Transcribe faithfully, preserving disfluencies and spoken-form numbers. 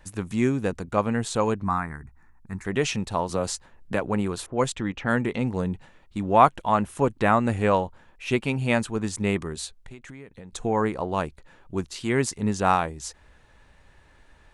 is the view that the governor so admired, and tradition tells us that when he was forced to return to England, he walked on foot down the hill, shaking hands with his neighbors, patriot and Tory alike, with tears in his eyes.